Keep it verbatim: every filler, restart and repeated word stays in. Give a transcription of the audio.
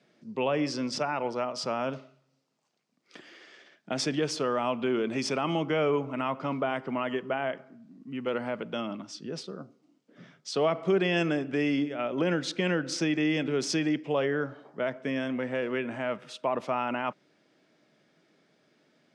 blazing saddles outside. I said, yes, sir, I'll do it. And he said, I'm going to go, and I'll come back, and when I get back, you better have it done. I said, yes, sir. So I put in the uh, Lynyrd Skynyrd C D into a C D player. Back then, we had we didn't have Spotify and Apple.